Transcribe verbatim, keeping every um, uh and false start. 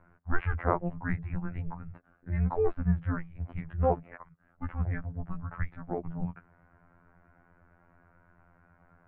Richard travelled a great deal in England, and in the course of his journey he came to Nottingham, which was near the woodland retreat of Robin Hood.